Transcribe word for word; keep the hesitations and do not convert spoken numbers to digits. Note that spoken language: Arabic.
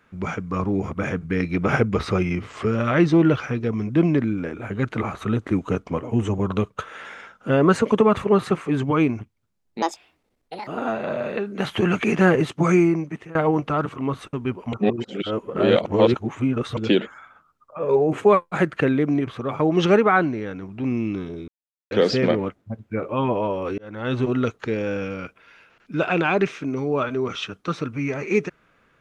بحب اروح، بحب اجي، بحب اصيف. آه، عايز اقول لك حاجه من ضمن ال- الحاجات اللي حصلت لي وكانت ملحوظه برضك. آه، مثلا كنت بعد في مصيف اسبوعين. مثلا. آه، الناس تقول لك ايه ده اسبوعين بتاع، وانت عارف المصيف بيبقى مصاريف. مصر آه، هي مصاريف وفيه ناس. خطيرة. وفي واحد كلمني بصراحه ومش غريب عني، يعني بدون اسامي كأسماء. ولا حاجه. اه اه يعني عايز اقول لك، آه لا انا عارف ان هو يعني وحش. اتصل بيا ايه ده